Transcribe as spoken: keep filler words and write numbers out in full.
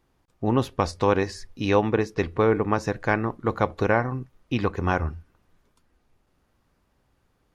Unos pastores y hombres del pueblo más cercano lo capturaron y lo quemaron.